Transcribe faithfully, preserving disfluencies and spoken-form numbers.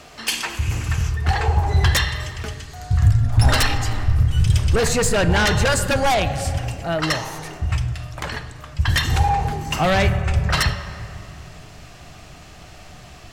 All right. Let's just, uh, now just the legs uh, lift. All right.